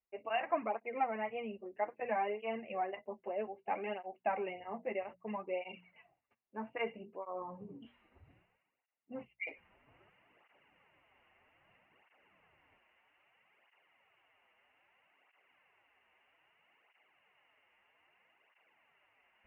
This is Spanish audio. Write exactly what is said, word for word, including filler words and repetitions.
de poder compartirlo con alguien, inculcárselo a alguien, igual después puede gustarle o no gustarle, ¿no? Pero es como que, no sé, tipo, no sé.